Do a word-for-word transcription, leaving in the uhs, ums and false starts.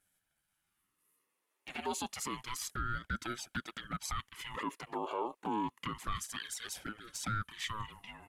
You can also design this, and it also get a good website if you have the know-how, but Canva is the easiest for me, so be sure and you